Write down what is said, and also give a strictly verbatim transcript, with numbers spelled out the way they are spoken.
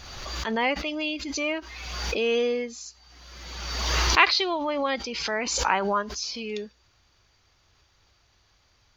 another thing we need to do is actually what we want to do first. I want to